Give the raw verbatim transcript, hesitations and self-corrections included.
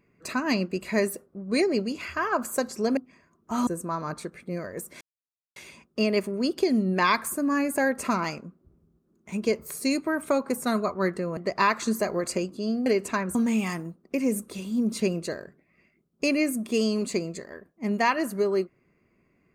time, because really we have such limited oh, as mom entrepreneurs. And if we can maximize our time and get super focused on what we're doing, the actions that we're taking at times, oh man, it is game changer. It is game changer. And that is really